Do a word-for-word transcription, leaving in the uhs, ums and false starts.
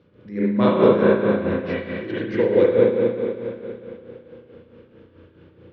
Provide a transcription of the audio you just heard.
The amount of that damage is controlled.